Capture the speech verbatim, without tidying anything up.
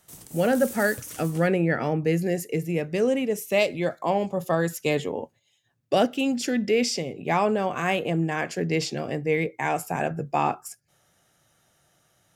One of the perks of running your own business is the ability to set your own preferred schedule. Bucking tradition. Y'all know I am not traditional and very outside of the box